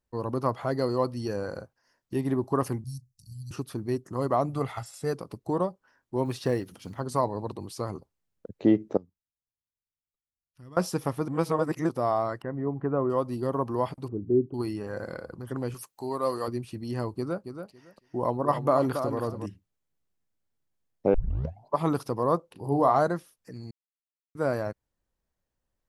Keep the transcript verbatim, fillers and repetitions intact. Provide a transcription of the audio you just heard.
ورابطها بحاجة ويقعد ي- يجري بالكرة في البيت، يشوط في البيت، اللي هو يبقى عنده الحساسية بتاعت الكورة وهو مش شايف، عشان حاجة صعبة برضه مش سهلة. اكيد طبعا. بس ففضل مثلا بعد كده بتاع كام يوم كده ويقعد يجرب لوحده في البيت وي... من غير ما يشوف الكورة، ويقعد يمشي بيها وكده كده. وقام راح بقى الاختبارات دي. راح الاختبارات وهو عارف ان كده يعني